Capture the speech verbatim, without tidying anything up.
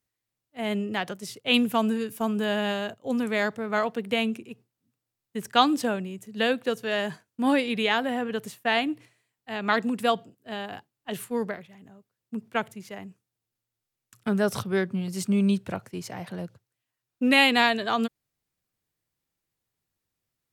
En nou, dat is een van de, van de onderwerpen waarop ik denk, ik, dit kan zo niet. Leuk dat we mooie idealen hebben, dat is fijn. Uh, maar het moet wel uh, uitvoerbaar zijn ook. Het moet praktisch zijn. En dat gebeurt nu. Het is nu niet praktisch eigenlijk. Nee, nou, een ander